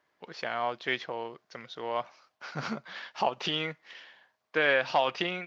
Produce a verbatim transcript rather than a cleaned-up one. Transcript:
我想要追求怎么说，好听，对，好听，